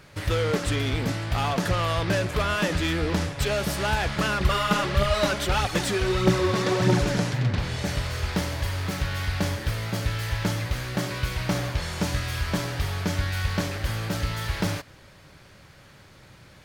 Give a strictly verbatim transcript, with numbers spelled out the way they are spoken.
thirteen, I'll come and find you, just like my mama taught me to.